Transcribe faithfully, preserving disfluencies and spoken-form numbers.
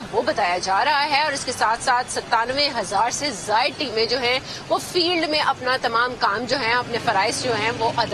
वो बताया जा रहा है और इसके साथ साथ सत्तानवे हजार से ज्यादा टीमें जो हैं वो फील्ड में अपना तमाम काम जो है अपने फराइज जो हैं वो